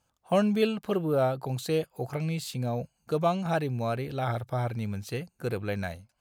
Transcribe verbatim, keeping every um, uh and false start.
Hornbill फोरबोआ गंसे अख्रांनि सिङाव गोबां हारिमुआरि लाहार-फाहारनि मोनसे गोरोबलायनाय।